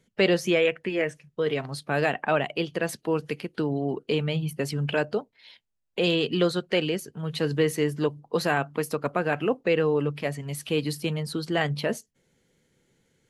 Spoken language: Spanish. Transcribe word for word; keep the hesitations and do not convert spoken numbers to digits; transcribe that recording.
pero sí hay actividades que podríamos pagar. Ahora, el transporte que tú eh, me dijiste hace un rato, eh, los hoteles muchas veces lo, o sea, pues toca pagarlo, pero lo que hacen es que ellos tienen sus lanchas